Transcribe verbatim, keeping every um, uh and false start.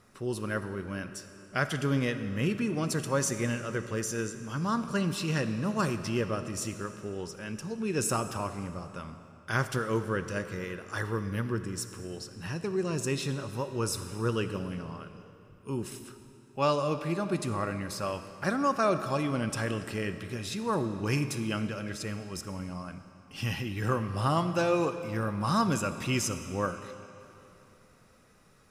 pools whenever we went. After doing it maybe once or twice again in other places, my mom claimed she had no idea about these secret pools and told me to stop talking about them. After over a decade, I remembered these pools and had the realization of what was really going on. Oof. Well, O P, don't be too hard on yourself. I don't know if I would call you an entitled kid because you are way too young to understand what was going on. Your mom, though, your mom is a piece of work.